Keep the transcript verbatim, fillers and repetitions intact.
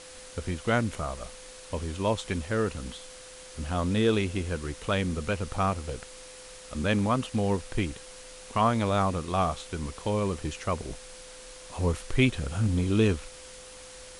of his grandfather, of his lost inheritance, and how nearly he had reclaimed the better part of it, and then once more of Pete, crying aloud at last in the coil of his trouble, "Oh, if Pete had only lived!"